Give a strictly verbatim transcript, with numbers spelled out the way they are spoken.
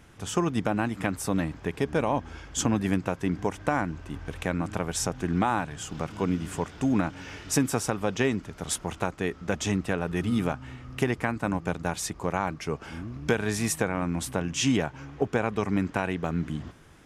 solo di banali canzonette che però sono diventate importanti perché hanno attraversato il mare su barconi di fortuna, senza salvagente, trasportate da gente alla deriva, che le cantano per darsi coraggio, per resistere alla nostalgia o per addormentare i bambini.